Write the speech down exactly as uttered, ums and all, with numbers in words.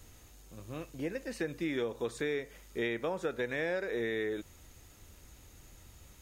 Uh-huh. Y en este sentido, José, eh, vamos a tener... Eh,